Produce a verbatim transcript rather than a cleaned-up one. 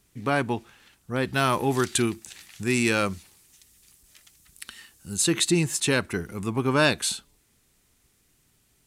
Bible right now over to the, uh, the sixteenth chapter of the book of Acts.